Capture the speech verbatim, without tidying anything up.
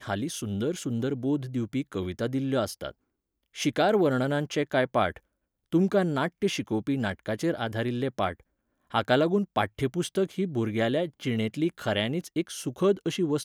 हालीं सुंदर सुंदर बोध दिवपी कविता दिल्ल्यो आसतात. शिकार वर्णनांचे कांय पाठ, तुमकां नाट्य शिकोवपी नाटकाचेर आदारिल्ले पाठ, हाका लागून पाठ्यपुस्तक ही भुरग्याल्या जिणेंतली खऱ्यांनीच एक सुखद अशी वस्त